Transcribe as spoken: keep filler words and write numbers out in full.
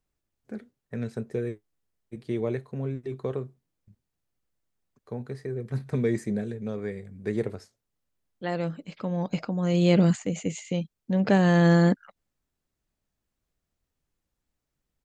Claro, en el sentido de que igual es como un licor, ¿cómo que se de plantas medicinales, no de, de hierbas? Claro, es como, es como de hierba, sí, sí, sí, sí. Nunca,